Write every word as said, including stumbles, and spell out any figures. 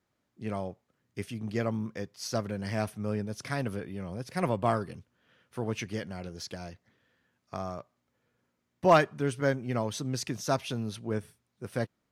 you know, if you can get him at seven and a half million, that's kind of a, you know, that's kind of a bargain for what you're getting out of this guy. Uh, but there's been, you know, some misconceptions with the fact